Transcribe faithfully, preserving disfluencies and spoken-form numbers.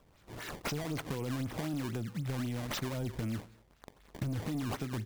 So that was cool, and then finally the venue actually opened. And the thing is that the